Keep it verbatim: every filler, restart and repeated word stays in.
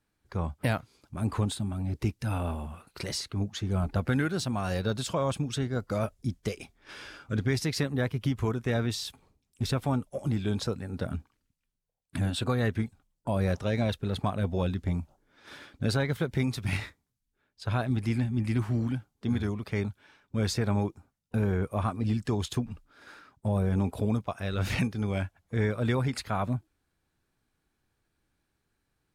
og ja. mange kunstnere, mange digtere og klassiske musikere, der benytter sig meget af det, og det tror jeg også musikere gør i dag. Og det bedste eksempel, jeg kan give på det, det er, hvis, hvis jeg får en ordentlig lønseddel ind ad døren, øh, så går jeg i byen, og jeg drikker, jeg spiller smart, og jeg bruger alle de penge. Når jeg så ikke har flere penge tilbage, så har jeg min lille, min lille hule, det er mit øvelokale, hvor jeg sætter mig ud øh, og har min lille dåse tun og øh, nogle kronebajer, eller hvad det nu er, øh, og lever helt skrabet.